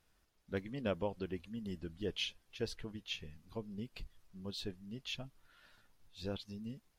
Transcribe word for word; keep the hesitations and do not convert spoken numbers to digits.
La gmina borde les gminy de Biecz, Cieszkowice, Grodnik, Mosiewnicza, Dzierżyny,